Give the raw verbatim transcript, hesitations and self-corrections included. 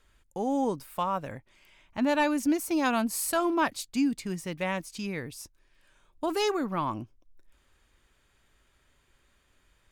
old father, and that I was missing out on so much due to his advanced years. Well, they were wrong.